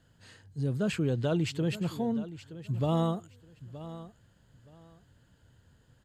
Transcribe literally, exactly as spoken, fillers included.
זה עובדה שהוא ידע להשתמש נכון ב...